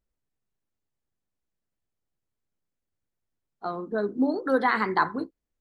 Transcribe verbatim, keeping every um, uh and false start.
ờ, rồi muốn đưa ra hành động quyết